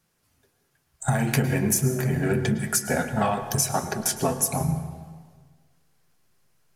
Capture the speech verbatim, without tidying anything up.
Eike Wenzel gehört dem Expertenrat des Handelsblatts an.